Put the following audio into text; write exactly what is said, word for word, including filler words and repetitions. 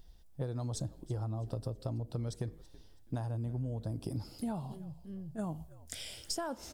erinomaisen ihanalta, tota, mutta myöskin nähdä niin kuin muutenkin. Joo, mm. joo. Sä oot